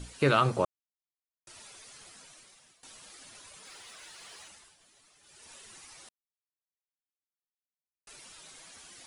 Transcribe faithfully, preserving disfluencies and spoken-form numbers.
けどあんこは